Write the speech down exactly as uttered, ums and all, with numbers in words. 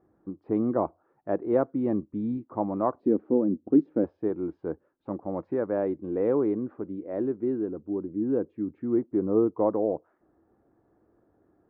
tænker, at Airbnb kommer nok til at få en prisfastsættelse, som kommer til at være i den lave ende, fordi alle ved eller burde vide, at tyve tyve ikke bliver noget godt år.